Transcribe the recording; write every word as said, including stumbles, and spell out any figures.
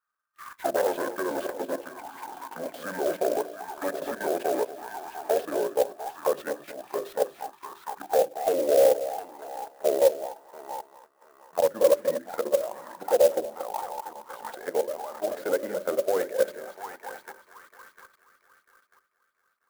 Sitä aseet edellä satavuotia. Sille osalle, kaikki sille osalle asioita tässä ihmissuhteessa, joka haluaa olla vaan hyvällä fiiliksellä ja mukavaa tunteella. Esimerkiksi egolle. Onko sille ihmiselle oikeasti?